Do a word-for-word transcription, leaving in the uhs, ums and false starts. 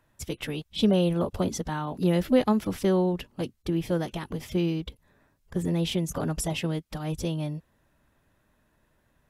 victory. She made a lot of points about, you know, if we're unfulfilled, like, do we fill that gap with food? Because the nation's got an obsession with dieting, and